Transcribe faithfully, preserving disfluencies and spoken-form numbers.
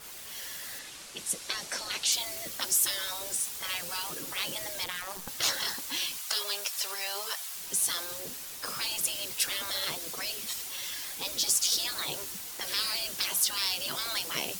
It's a collection of songs that I wrote right in the middle, going through some crazy trauma and grief and just healing the very best way, the only way